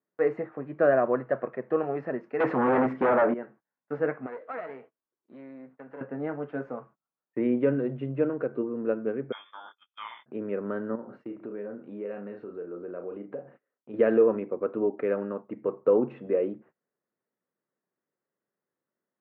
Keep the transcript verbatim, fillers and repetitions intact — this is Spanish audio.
ese jueguito de la bolita, porque tú lo movías a la izquierda y se movía a la izquierda bien. Entonces era como de, órale, y te entretenía mucho eso. Sí, yo, yo, yo nunca tuve un BlackBerry, pero y mi hermano sí tuvieron, y eran esos de los de la bolita, y ya luego mi papá tuvo que era uno tipo touch de ahí.